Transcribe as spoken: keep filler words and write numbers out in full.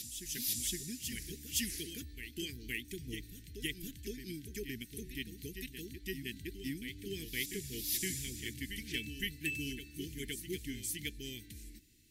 Sản phẩm sơn nước siêu tốc siêu cao cấp toàn bảy trong một, giải pháp tối ưu cho bề mặt công trình có kết cấu trên nền đất yếu. Toa bảy trong một, tự hào nhận được chứng nhận Green Label của Hội đồng Môi trường Singapore.